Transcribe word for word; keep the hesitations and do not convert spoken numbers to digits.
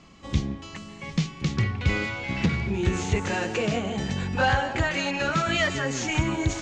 見せかけばかりの優しさ